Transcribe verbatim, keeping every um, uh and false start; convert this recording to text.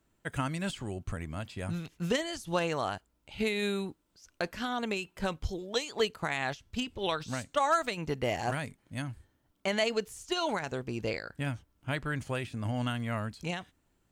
A communist rule, pretty much, yeah. Venezuela, whose economy completely crashed. People are right. starving to death. Right, yeah. And they would still rather be there. Yeah, hyperinflation, the whole nine yards. Yeah.